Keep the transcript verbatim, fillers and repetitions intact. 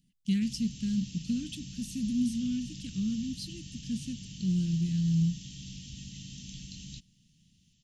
Gerçekten o kadar çok kasetimiz vardı ki abim sürekli kaset alırdı yani.